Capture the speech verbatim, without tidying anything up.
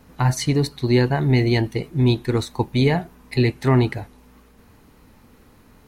Ha sido estudiada mediante microscopía electrónica.